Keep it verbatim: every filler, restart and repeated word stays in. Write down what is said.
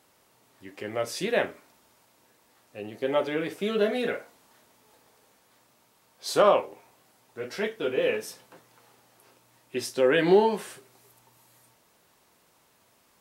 You cannot see them, and you cannot really feel them either. So the trick to this is to remove